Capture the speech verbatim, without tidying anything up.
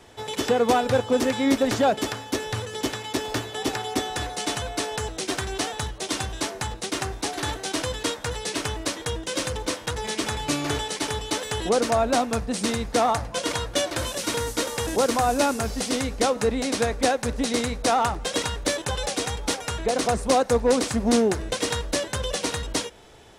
Servo Albert Kozegi with the shot. ورمالا مبتسيكا ورمالا مبتسيكا ودريبك بتليكا قرخ اصواتك وشبو